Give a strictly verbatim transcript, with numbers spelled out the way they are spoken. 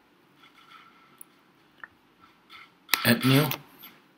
Add new.